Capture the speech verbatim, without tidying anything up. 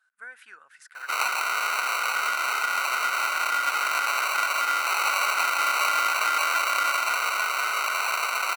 Very few of his characters.